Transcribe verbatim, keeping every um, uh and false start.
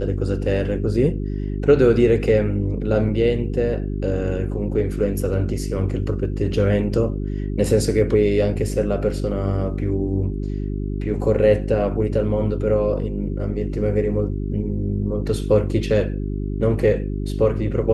delle cose terre, così. Però devo dire che mh, l'ambiente eh, comunque influenza tantissimo anche il proprio atteggiamento, nel senso che poi anche se la persona più, più corretta, pulita al mondo, però in ambienti magari mol- mh, molto sporchi, cioè non che sporchi di proposito,